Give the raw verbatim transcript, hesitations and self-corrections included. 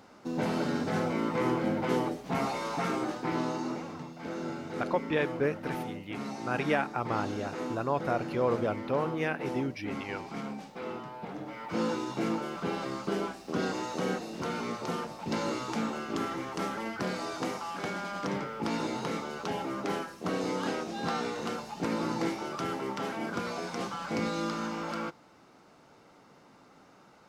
La coppia ebbe tre figli: Maria Amalia, la nota archeologa Antonia ed Eugenio.